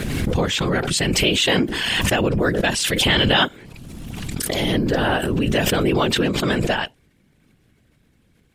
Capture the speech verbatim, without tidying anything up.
proportional representation. That would work best for Canada, and uh, we definitely want to implement that.